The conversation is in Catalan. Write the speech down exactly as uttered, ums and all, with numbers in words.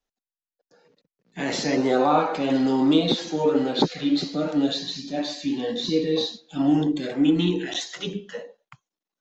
Assenyalà que només foren escrits per necessitats financeres amb un termini estricte.